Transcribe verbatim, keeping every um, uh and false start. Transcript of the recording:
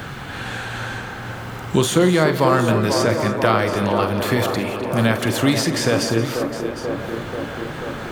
Well, Surya Varman the Second died in eleven fifty, and after three successive